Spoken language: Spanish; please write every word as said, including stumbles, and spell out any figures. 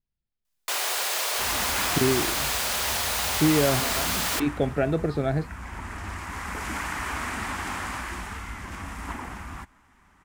Sí, sí, ajá. Y comprando personajes